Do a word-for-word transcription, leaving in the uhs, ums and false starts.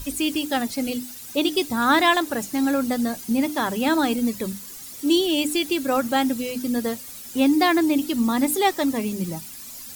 I C T കണക്ഷനിൽ എനിക്ക് ധാരാളം പ്രശ്നങ്ങളുണ്ടെന്ന് നിനക്കറിയാമായിരുന്നിട്ടും നീ എ സി ടി ബ്രോഡ്ബാൻഡ് ഉപയോഗിക്കുന്നത് എന്താണെന്ന് എനിക്ക് മനസ്സിലാക്കാൻ കഴിയുന്നില്ല.